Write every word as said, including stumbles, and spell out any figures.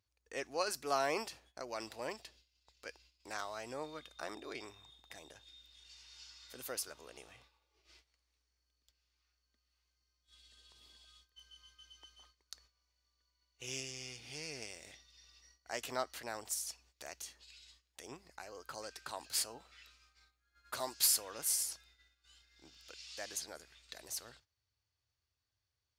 It was blind at one point, but now I know what I'm doing, kinda. For the first level, anyway. Hey, hey. I cannot pronounce that thing. I will call it Compso. Compsaurus. But that is another dinosaur.